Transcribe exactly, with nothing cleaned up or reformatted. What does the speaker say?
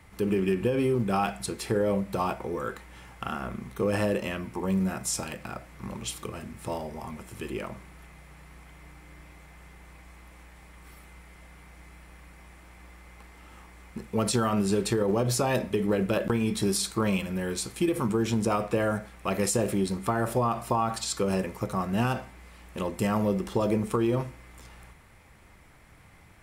w w w dot zotero dot org. Um, go ahead and bring that site up. And we'll just go ahead and follow along with the video. Once you're on the Zotero website, the big red button bring you to the screen, and there's a few different versions out there. Like I said, if you're using Firefox, just go ahead and click on that. It'll download the plugin for you.